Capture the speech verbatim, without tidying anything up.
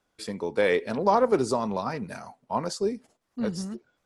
single day. And a lot of it is online now, honestly. That's, mm-hmm.